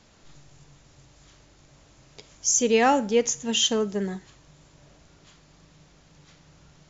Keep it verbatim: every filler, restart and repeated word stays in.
сериал детство шелдона